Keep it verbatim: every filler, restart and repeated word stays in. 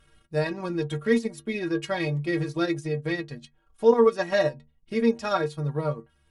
Then, when the decreasing speed of the train gave his legs the advantage, Fuller was ahead, heaving ties from the road.